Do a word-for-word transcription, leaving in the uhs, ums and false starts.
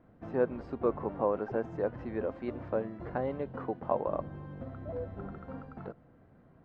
Sie hat eine Super Co-Power, das heißt, sie aktiviert auf jeden Fall keine Co-Power.